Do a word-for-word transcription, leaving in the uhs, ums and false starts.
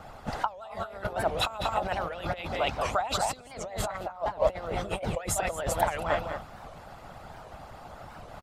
all I heard was a pop and then a really big like crash. As soon as I found out that they were hitting bicyclists, I went,